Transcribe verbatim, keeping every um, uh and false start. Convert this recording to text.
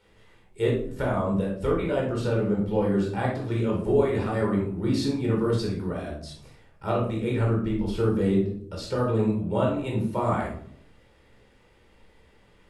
It found that thirty-nine percent of employers actively avoid hiring recent university grads. Out of the eight hundred people surveyed, a startling one in five